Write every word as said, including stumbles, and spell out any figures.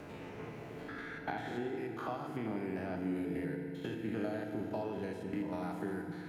Actually, it cost me money to have you in here, just because I have to apologize to people after